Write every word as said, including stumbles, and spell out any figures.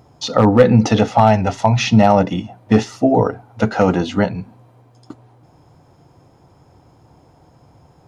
are written to define the functionality before the code is written.